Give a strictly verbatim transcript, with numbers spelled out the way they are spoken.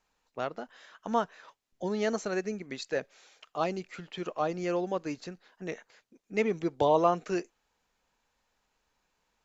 larda. Ama onun yanı sıra dediğin gibi işte aynı kültür, aynı yer olmadığı için hani ne bileyim bir bağlantı